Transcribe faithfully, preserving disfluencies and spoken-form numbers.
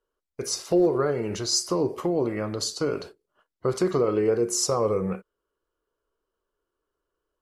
Its full range is still poorly understood, particularly at its southern